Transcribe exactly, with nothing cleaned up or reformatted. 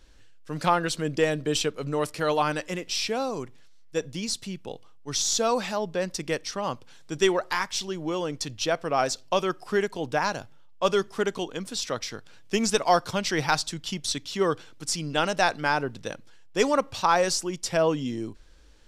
from Congressman Dan Bishop of North Carolina, and it showed that these people were so hell-bent to get Trump that they were actually willing to jeopardize other critical data, other critical infrastructure, things that our country has to keep secure, but see, none of that mattered to them. They want to piously tell you